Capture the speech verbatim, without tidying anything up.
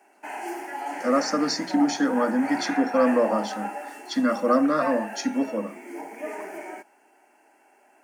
طرف صد و سی کیلوشه اومده میگه چی بخورم لاغر شم، چی نخورم نه ها، چی بخورم.